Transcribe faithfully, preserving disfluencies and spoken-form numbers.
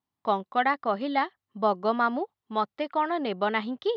କଙ୍କଡ଼ା କହିଲା, ବଗମାମୁଁ, ମତେ କ'ଣ ନେବ ନାହିଁ କି?